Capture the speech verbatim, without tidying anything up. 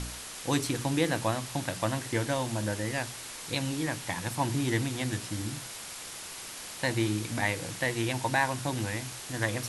Ôi chị không biết là có không phải có năng khiếu đâu, mà đợt đấy là em nghĩ là cả cái phòng thi đấy mình em được chín. Tại vì bài tại vì em có ba con không rồi ấy, nên là em